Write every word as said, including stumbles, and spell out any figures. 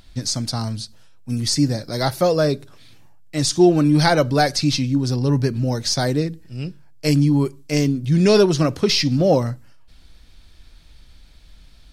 sometimes when you see that. Like I felt like in school when you had a black teacher, you was a little bit more excited, mm-hmm. and you were, and you know that was going to push you more.